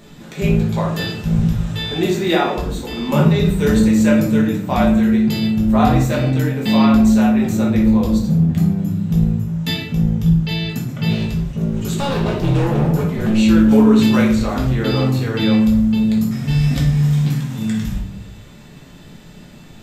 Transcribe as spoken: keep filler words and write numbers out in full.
Paint department. And these are the hours. Open Monday to Thursday, seven thirty to five thirty. Friday, seven thirty to five, and Saturday and Sunday closed. Just thought I'd let you know what your insured motorist rights are here in Ontario.